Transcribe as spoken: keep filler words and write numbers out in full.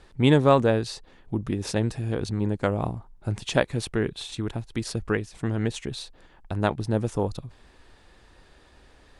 Mina Valdez would be the same to her as Mina Garral, and to check her spirits she would have to be separated from her mistress, and that was never thought of.